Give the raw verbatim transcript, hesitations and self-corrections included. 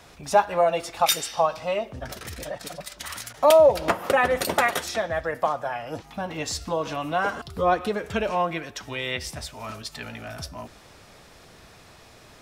exactly where I need to cut this pipe here. Oh, satisfaction, everybody. Plenty of splodge on that. Right, give it, put it on, give it a twist. That's what I always do anyway, that's my